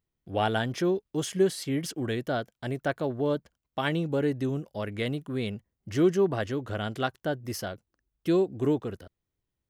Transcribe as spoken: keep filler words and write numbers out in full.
वालांच्यो, असल्यो सीड्स उडयतात आनी ताका वत, पाणी बरें दिवन ऑर्गेनिक वेन, ज्यो ज्यो भाजयो घरांत लागतात दिसाक, त्यो ग्रो करतात.